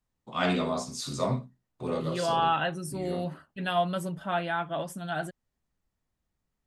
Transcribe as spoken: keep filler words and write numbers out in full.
einigermaßen zusammen? Oder gab es da? Ja, also Ja. so, genau, immer so ein paar Jahre auseinander. Also